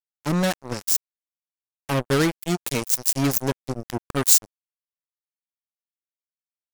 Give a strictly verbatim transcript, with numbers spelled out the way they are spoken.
On that list are very few cases he has looked into personally.